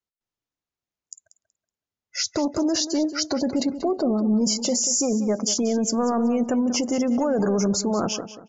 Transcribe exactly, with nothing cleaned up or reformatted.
Что, подожди, что-то перепутала? Мне сейчас семь, я точнее назвала, мне этому четыре года дружим с Машей.